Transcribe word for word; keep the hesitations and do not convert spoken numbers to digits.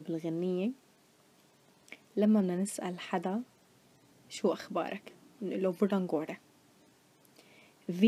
بالغنية لما بدنا نسأل حدا شو أخبارك بنقوله فوران غورة.